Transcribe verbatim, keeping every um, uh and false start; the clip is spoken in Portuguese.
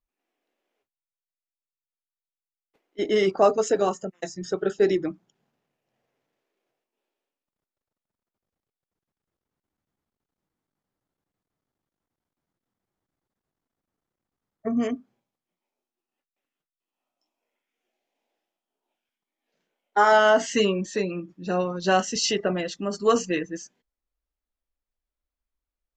E, e qual que você gosta mais, assim, o seu preferido? Uhum. Ah, sim, sim. Já, já assisti também, acho que umas duas vezes.